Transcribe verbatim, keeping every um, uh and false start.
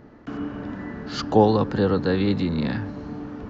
школа природоведения